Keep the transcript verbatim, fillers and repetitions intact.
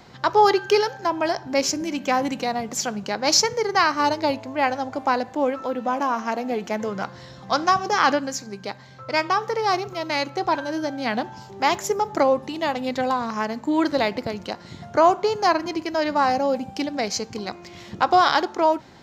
അപ്പോൾ ഒരിക്കലും നമ്മൾ വിശന്നിരിക്കാതിരിക്കാനായിട്ട് ശ്രമിക്കുക. വിശന്നിരുന്ന ആഹാരം കഴിക്കുമ്പോഴാണ് നമുക്ക് പലപ്പോഴും ഒരുപാട് ആഹാരം കഴിക്കാൻ തോന്നുക. ഒന്നാമത് അതൊന്ന് ശ്രദ്ധിക്കുക. രണ്ടാമത്തെ ഒരു കാര്യം ഞാൻ നേരത്തെ പറഞ്ഞത് തന്നെയാണ്, മാക്സിമം പ്രോട്ടീൻ അടങ്ങിയിട്ടുള്ള ആഹാരം കൂടുതലായിട്ട് കഴിക്കുക. പ്രോട്ടീൻ നിറഞ്ഞിരിക്കുന്ന ഒരു വയറ് ഒരിക്കലും വിശക്കില്ല. അപ്പോൾ അത് പ്രോ